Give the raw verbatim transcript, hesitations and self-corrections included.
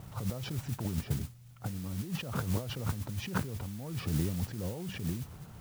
חדש של סיפורים שלי. אני מאמין שהחברה שלכם תמשיך להיות המול שלי, המוציא לאור שלי,